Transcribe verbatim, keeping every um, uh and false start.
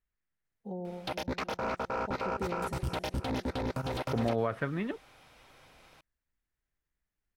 ¿O, o qué piensas? ¿Cómo va a ser niño?